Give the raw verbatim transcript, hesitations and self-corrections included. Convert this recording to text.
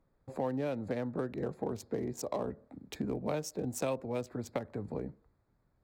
California and Vandenberg Air Force Base are to the west and southwest respectively.